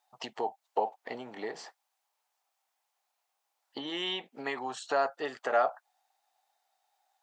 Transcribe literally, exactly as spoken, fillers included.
tipo pop en inglés. Y me gusta el trap.